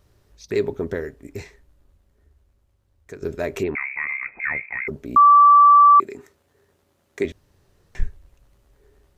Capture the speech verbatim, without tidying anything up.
Stable compared, because if that came, it would be. Because